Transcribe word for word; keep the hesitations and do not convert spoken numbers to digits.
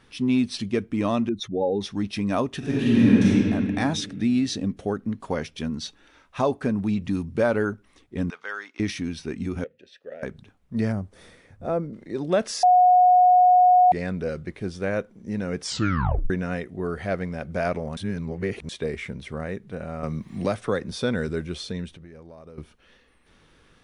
needs to get beyond its walls, reaching out to the community and ask these important questions. How can we do better in the very issues that you have described? Yeah. Um, let's propaganda, because that, you know, it's every night we're having that battle on in stations, right? Um, left, right, and center, there just seems to be a lot of